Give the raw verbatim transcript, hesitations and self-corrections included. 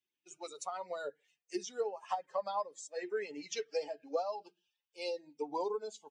was a time where Israel had come out of slavery in Egypt. They had dwelled in the wilderness for